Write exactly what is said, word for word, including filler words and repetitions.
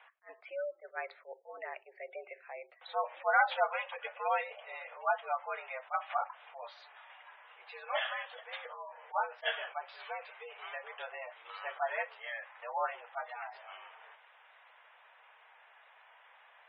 until the rightful owner is identified. So for us, we are going to deploy uh, what we are calling a buffer force. It is not going to be on one side, but it is going to be in the middle there to separate the warring parties.